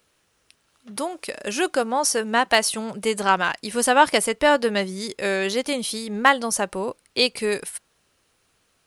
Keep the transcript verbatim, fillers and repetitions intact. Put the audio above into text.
Donc, je commence ma passion des dramas. Il faut savoir qu'à cette période de ma vie, euh, j'étais une fille mal dans sa peau et que